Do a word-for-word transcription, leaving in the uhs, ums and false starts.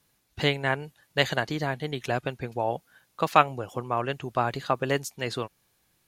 เพลงนั้น ในขณะที่ทางเทคนิคแล้วเป็นเพลงวอลต์ ก็ฟังเหมือนคนเมาเล่นทูบาที่เขาไปเล่นในส่วน